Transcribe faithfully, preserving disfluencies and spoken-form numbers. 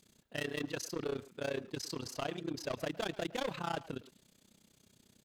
and, and just sort of uh, just sort of saving themselves. They don't. They go hard for the